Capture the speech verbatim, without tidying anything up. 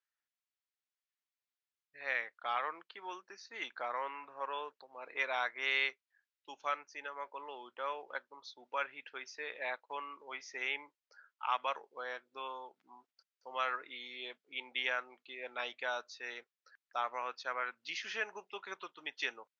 হ্যাঁ, কারণ কি বলতেছি? কারণ ধরো তোমার এর আগে 'তুফান' সিনেমা করলো ওইটাও একদম সুপার হিট হইছে। এখন ওই সেইম আবার ও একদম উম তোমার ই ইন্ডিয়ান কি নায়িকা আছে। তারপর হচ্ছে আবার যিশু সেনগুপ্তকে তো তুমি চেনো।